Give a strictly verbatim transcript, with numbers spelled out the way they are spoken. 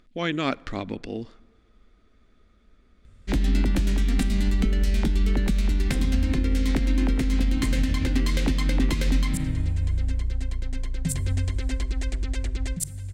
Why not probable?